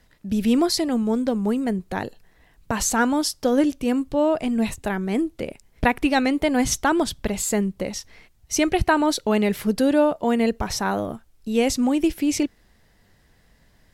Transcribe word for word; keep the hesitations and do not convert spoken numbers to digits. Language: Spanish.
Vivimos en un mundo muy mental. Pasamos todo el tiempo en nuestra mente. Prácticamente no estamos presentes. Siempre estamos o en el futuro o en el pasado. Y es muy difícil